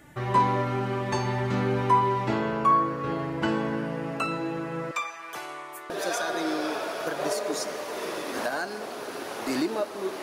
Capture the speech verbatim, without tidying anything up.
Bisa saling berdiskusi dan di lima puluh